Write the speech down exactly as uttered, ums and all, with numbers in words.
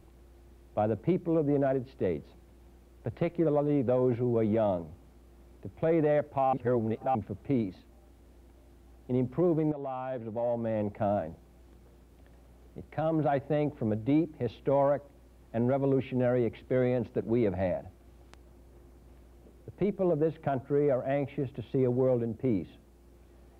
by the people of the United States, particularly those who are young, to play their part for peace, in improving the lives of all mankind. It comes, I think, from a deep, historic, and revolutionary experience that we have had. The people of this country are anxious to see a world in peace,